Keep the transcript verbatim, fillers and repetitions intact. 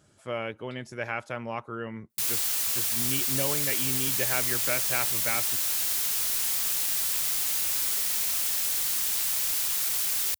uh, going into the halftime locker room, just just need, knowing that you need to have your best half of basketball.